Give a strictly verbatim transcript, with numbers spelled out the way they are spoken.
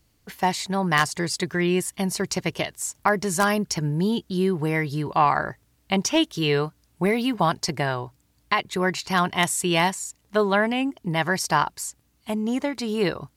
Professional master's degrees and certificates are designed to meet you where you are and take you where you want to go. At Georgetown S C S, the learning never stops, and neither do you.